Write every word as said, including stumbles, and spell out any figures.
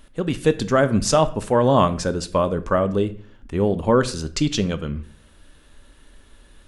"He'll be fit to drive himself before long," said his father proudly. "The old horse is a teaching of him."